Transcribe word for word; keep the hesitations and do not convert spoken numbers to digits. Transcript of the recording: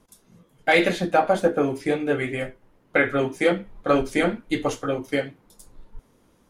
Hay tres etapas de producción de vídeo: preproducción, producción y postproducción.